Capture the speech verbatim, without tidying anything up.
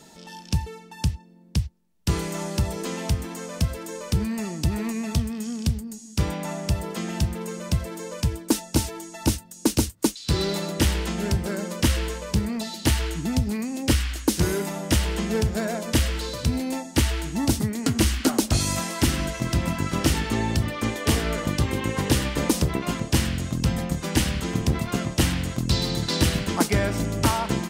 I guess I